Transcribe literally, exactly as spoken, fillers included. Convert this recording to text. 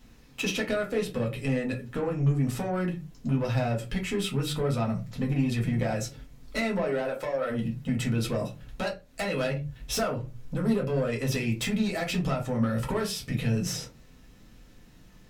just check out our Facebook. And going moving forward, we will have pictures with scores on them to make it easier for you guys. And while you're at it, follow our YouTube as well. But anyway, so Narita Boy is a two D action platformer, of course, because